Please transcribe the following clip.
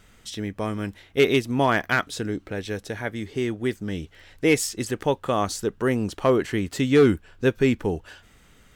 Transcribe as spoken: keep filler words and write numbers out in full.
Jimmy Bowman. It is my absolute pleasure to have you here with me. This is the podcast that brings poetry to you, the people.